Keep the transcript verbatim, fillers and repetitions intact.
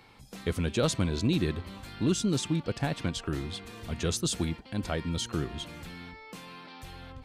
If an adjustment is needed, loosen the sweep attachment screws, adjust the sweep, and tighten the screws.